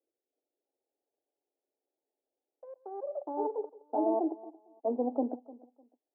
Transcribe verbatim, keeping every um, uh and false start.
انت ممكن انت ممكن